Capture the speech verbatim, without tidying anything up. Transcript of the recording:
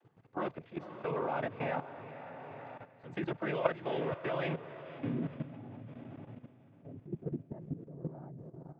broken piece of pillar rod in half. Since these are pretty large hole we're filling,